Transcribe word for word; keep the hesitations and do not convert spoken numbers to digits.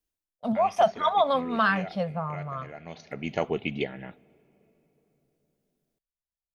Ma nel Borsa senso la Samo non tecnologia è Marches entrata ama. nella nostra vita quotidiana.